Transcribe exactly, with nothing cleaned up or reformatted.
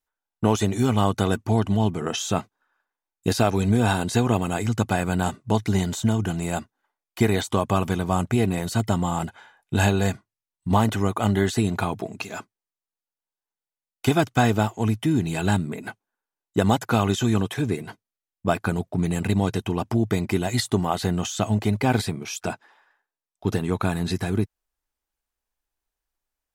Nousin yölautalle Port Marlborossa ja saavuin myöhään seuraavana iltapäivänä Botley Snowdonia, kirjastoa palvelevaan pieneen satamaan lähelle Mindrock-under-Sean kaupunkia. Kevätpäivä oli tyyni ja lämmin, ja matka oli sujunut hyvin, vaikka nukkuminen rimoitetulla puupenkillä istuma-asennossa onkin kärsimystä, kuten jokainen sitä yrittää.